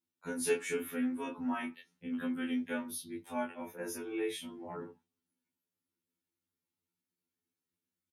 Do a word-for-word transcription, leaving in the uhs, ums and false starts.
Conceptual framework might, in computing terms, be thought of as a relational model.